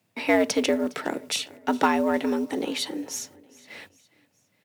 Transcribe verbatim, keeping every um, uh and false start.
heritage of reproach, a byword among the nations.